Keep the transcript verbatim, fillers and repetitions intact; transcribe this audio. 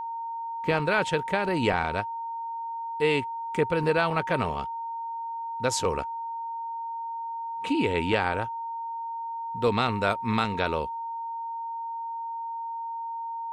che andrà a cercare Yara e che prenderà una canoa, da sola. Chi è Yara? Domanda Mangalò.